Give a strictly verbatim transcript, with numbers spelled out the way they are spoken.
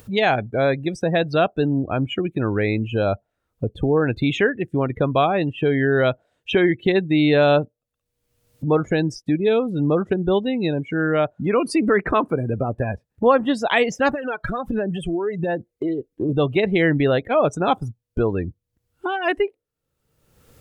Yeah, uh, give us a heads up, and I'm sure we can arrange uh, a tour and a T-shirt if you want to come by and show your uh, show your kid the uh, Motor Trend Studios and Motor Trend building. And I'm sure uh, you don't seem very confident about that. Well, I'm just I, it's not that I'm not confident. I'm just worried that it, they'll get here and be like, oh, it's an office building. Uh, I think